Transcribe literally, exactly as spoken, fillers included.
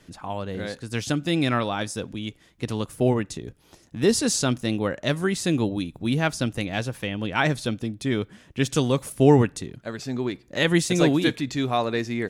holidays, because right. there's something in our lives that we get to look forward to. This is something where every single week we have something as a family. I have something too, just to look forward to. Every single week. Every single it's like week. fifty-two holidays a year.